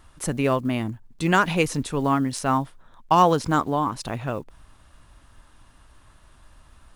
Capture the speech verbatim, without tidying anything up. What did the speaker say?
said the old man. "Do not hasten to alarm yourself. All is not lost, I hope."